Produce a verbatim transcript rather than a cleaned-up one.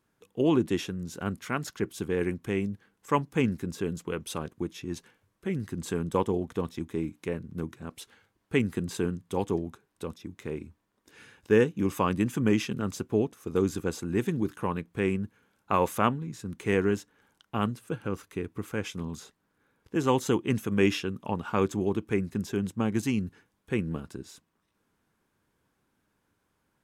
all editions and transcripts of Airing Pain from Pain Concern's website, which is pain concern dot org dot U K. Again, no gaps, pain concern dot org dot U K. There you'll find information and support for those of us living with chronic pain, our families and carers, and for healthcare professionals. There's also information on how to order Pain Concern's magazine, Pain Matters.